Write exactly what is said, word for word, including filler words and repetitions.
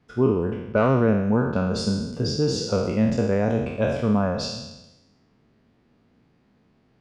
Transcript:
Wood, Boweren worked on the synthesis of the antibiotic erythromycin.